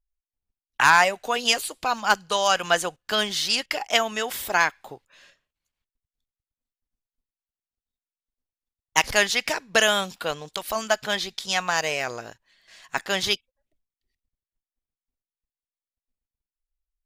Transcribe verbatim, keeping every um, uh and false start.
Ah, eu conheço, pam- adoro, mas eu canjica é o meu fraco. A canjica branca, não tô falando da canjiquinha amarela. A canjica.